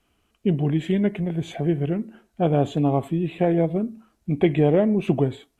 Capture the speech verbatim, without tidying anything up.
Ibulifen akken ad as-ḥbibren, ad ɛassen ɣef yikayaden n taggara n useggas.